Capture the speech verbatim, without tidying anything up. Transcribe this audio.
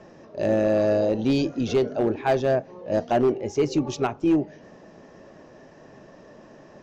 آه لايجاد اول حاجه آه قانون اساسي وباش نعطيو